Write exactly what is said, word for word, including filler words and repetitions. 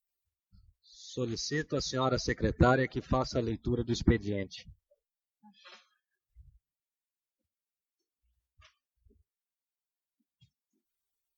Solicito à senhora secretária que faça a leitura do expediente.